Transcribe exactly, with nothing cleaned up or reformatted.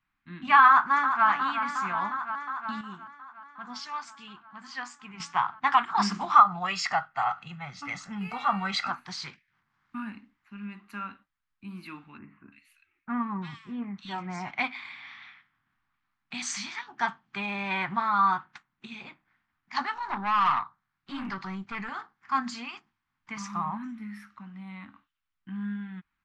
いや、なんかいいですよ。いい。私も好き。私は好きでした。なんかロースご飯も美味しかったイメージです。うん、ご飯も美味しかったし。はい、それめっちゃいい情報です。うん、いいですよね。え、え、スリランカって、まあ、え、食べ物はインはい。ドと似てる感じでああ、すか？なんですかね。うーん。